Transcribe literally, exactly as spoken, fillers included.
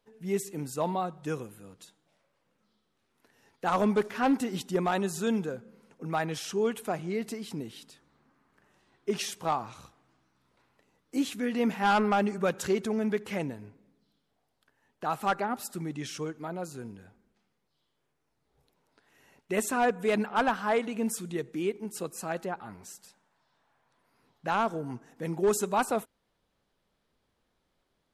wie es im Sommer dürre wird. Darum bekannte ich dir meine Sünde und meine Schuld verhehlte ich nicht. Ich sprach, ich will dem Herrn meine Übertretungen bekennen. Da vergabst du mir die Schuld meiner Sünde. Deshalb werden alle Heiligen zu dir beten zur Zeit der Angst. Darum, wenn große Wasser